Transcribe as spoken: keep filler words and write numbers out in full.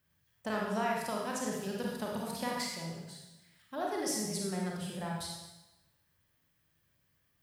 Τραγουδάει αυτό, κάτσε ρε φίλε, το έχω φτιάξει κιόλας. Αλλά δεν είναι συνηθισμένο να το έχει γράψει.